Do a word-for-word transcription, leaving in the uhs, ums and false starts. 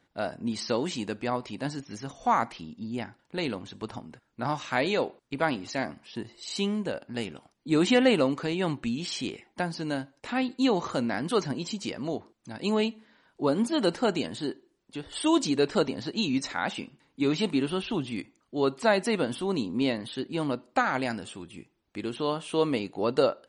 呃你熟悉的标题，但是只是话题一样，内容是不同的。然后还有一半以上是新的内容，有一些内容可以用笔写，但是呢它又很难做成一期节目啊，因为文字的特点是，就书籍的特点是易于查询，有一些比如说数据，我在这本书里面是用了大量的数据，比如说说美国的